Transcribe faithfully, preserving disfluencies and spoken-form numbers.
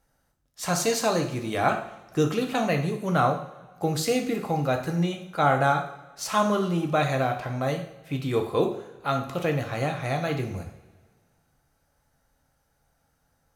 सासे सालायगिरिया गोग्लैफ्लांनायनि उनाव गंसे बिरखं गाथोननि कार्टआ सामोलनि बाहेरा थांनाय भिडिअ'खौ आं फोथायनो हाया-हाया नायदोंमोन।